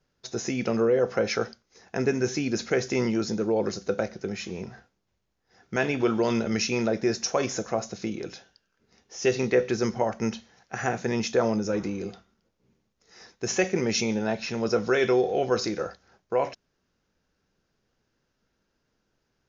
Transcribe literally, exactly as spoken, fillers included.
the seed under air pressure, and then the seed is pressed in using the rollers at the back of the machine. Many will run a machine like this twice across the field. Setting depth is important, a half an inch down is ideal. The second machine in action was a Vredo overseeder, brought